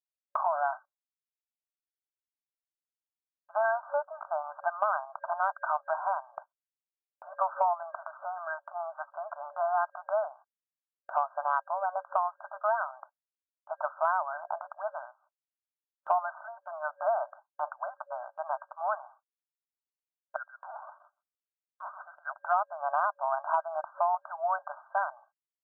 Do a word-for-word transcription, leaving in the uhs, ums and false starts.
Cora. There are certain things the mind cannot comprehend. People fall into the same routines of thinking day after day. Toss an apple and it falls to the ground. Pick a flower and it withers. Fall asleep in your bed and wake there the next morning. Dropping an apple and having it fall toward the sun